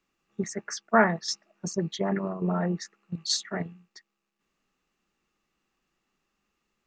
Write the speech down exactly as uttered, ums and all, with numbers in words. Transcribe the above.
is expressed as a generalized constraint.